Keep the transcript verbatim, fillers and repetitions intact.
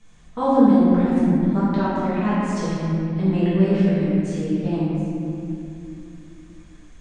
All the men present plucked off their hats to him and made way for him as he advanced.